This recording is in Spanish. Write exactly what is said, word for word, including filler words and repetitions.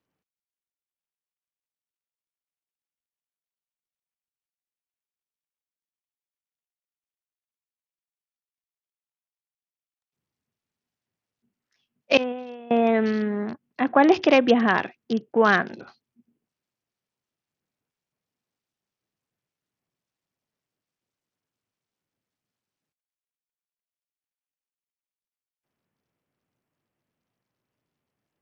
Em, ¿a cuáles querés viajar y cuándo?